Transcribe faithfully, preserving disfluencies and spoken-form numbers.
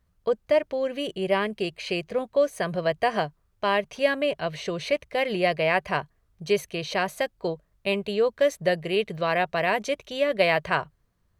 उत्तर पूर्वी ईरान के क्षेत्रों को संभवतः पार्थिया में अवशोषित कर लिया गया था, जिसके शासक को एंटिओकस द ग्रेट द्वारा पराजित किया गया था।